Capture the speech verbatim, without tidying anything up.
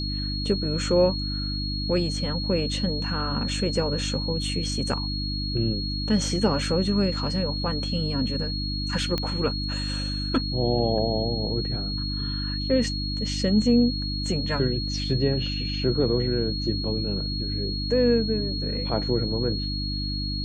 就比如说，我以前会趁他睡觉的时候去洗澡，嗯，但洗澡的时候就会好像有幻听一样，觉得他是不是哭了，哦，我天啊，就是神经紧张。就是时间时时刻都是紧绷着的，就是对对对对对。怕出什么问题。